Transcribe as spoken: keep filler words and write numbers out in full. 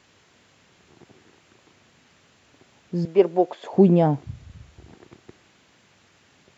sberbox хуйня